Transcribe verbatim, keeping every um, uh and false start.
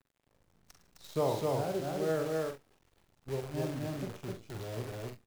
So, so that is where we'll end the picture today.